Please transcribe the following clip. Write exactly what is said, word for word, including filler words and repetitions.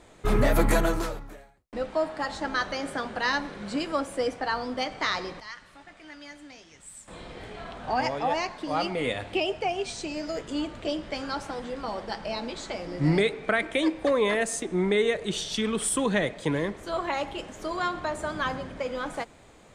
Meu povo, quero chamar a atenção pra, de vocês para um detalhe, tá? Foca aqui nas minhas meias. Olha, olha, olha aqui, olha a meia. Quem tem estilo e quem tem noção de moda é a Michelle, né? Me, pra quem conhece, meia estilo Surrec, né? Surrec, Sur é um personagem que tem uma série